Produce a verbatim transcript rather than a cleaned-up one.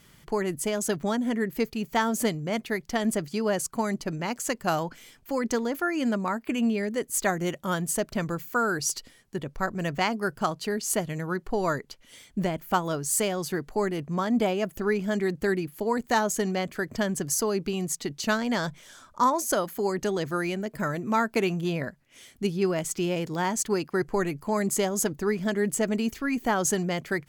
Reported sales of one hundred fifty thousand metric tons of U S corn to Mexico for delivery in the marketing year that started on September first, the Department of Agriculture said in a report. That follows sales reported Monday of three hundred thirty-four thousand metric tons of soybeans to China, also for delivery in the current marketing year. The U S D A last week reported corn sales of three hundred seventy-three thousand metric